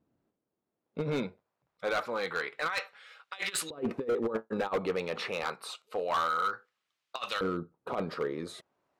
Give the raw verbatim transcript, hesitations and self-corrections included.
Mm-hmm. I definitely agree. And I, I just like that we're now giving a chance for other countries